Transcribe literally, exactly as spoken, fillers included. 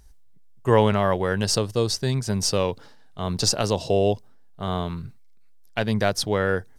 grow in our awareness of those things. And so um, just as a whole, um, I think that's where